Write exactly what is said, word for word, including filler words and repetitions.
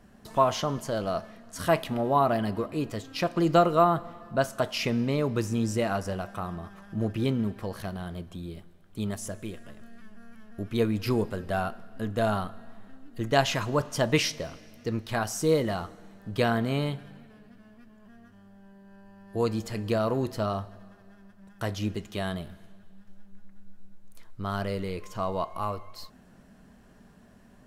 پاشەم چێڵە چخەک مەوارێنە گوعیتە چقلی دەرغا بەس قەت شمێ و بزنیزێ ئازە لە قامە ومبین و پڵخەنانە دیە دینە سەپیقێ و پیەوی جووە پلدا ئلدا ئلدا شەهوەت تەبشتە دم کاسێلە گانێ وۆدی تەگاڕوتە قەجی بتگانێ مارێ لێک تاوە ئاوت